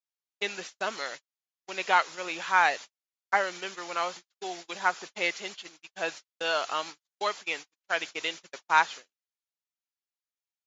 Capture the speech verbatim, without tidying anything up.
in the summer when it got really hot. I remember when I was in school, we would have to pay attention because the um, scorpions would try to get into the classroom.